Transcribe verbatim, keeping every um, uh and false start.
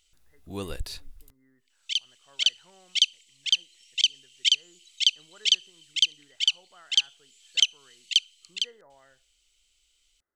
Will it? We can use on the car ride home, at night, at the end of the day, and what are the things we can do to help our athletes separate who they are